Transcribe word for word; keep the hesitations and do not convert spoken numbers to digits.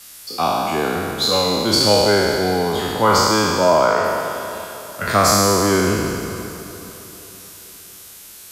uh, gym. So this topic was requested by a Casanova